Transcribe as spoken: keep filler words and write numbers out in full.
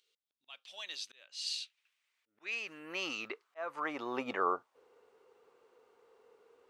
My point is this. We need every leader